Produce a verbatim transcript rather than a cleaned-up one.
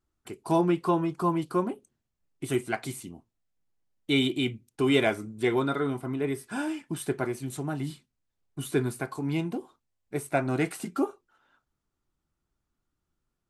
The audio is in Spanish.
que come y come y come y come y soy flaquísimo. Y, y tuvieras, llegó a una reunión familiar y es, ay, usted parece un somalí. ¿Usted no está comiendo? ¿Está anoréxico?